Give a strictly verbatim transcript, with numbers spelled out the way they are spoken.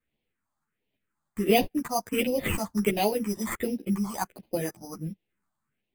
Die ersten Torpedos schossen genau in die Richtung, in die sie abgefeuert wurden.